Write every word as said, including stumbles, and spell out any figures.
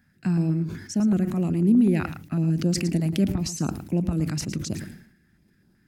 Ähm, Sanna Rekala oli nimi ja äh, työskentelen Kepassa globaalikasvatuksen